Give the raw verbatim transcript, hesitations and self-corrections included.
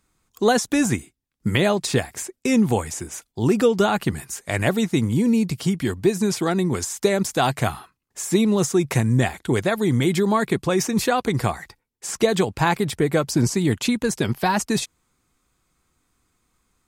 Less busy. Mail checks, invoices, legal documents, and everything you need to keep your business running with Stamps dot com. Seamlessly connect with every major marketplace and shopping cart. Schedule package pickups and see your cheapest and fastest